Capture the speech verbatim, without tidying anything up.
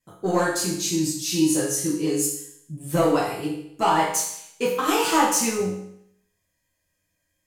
or to choose Jesus, who is the way. But if I had to